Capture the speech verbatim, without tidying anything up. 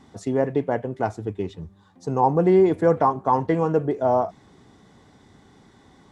severity pattern classification. So normally, if you're counting on the uh,